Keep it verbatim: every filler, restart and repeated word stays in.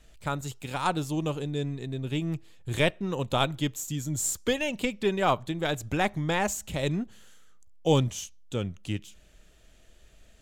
kann sich gerade so noch in den, in den Ring retten und dann gibt's diesen Spinning Kick, den, ja, den wir als Black Mass kennen und dann geht